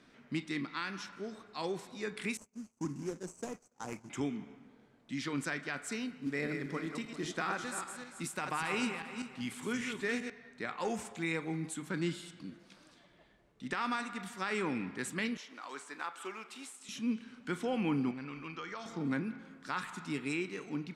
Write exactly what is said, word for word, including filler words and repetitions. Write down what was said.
mit dem Anspruch auf ihr christenfundiertes Selbsteigentum. Die schon seit Jahrzehnten währende Politik des Staates ist dabei, die Früchte der Aufklärung zu vernichten. Die damalige Befreiung des Menschen aus den absolutistischen Bevormundungen und Unterjochungen brachte die Rede und die